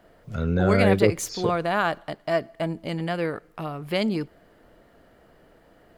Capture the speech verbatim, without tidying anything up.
And well, we're going to have to explore to... that at, at, at in another uh, venue.